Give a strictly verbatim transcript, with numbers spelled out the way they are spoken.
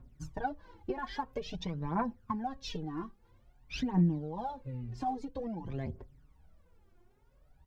Era șapte și ceva, am luat cina și la nouă mm. s-a auzit un urlet.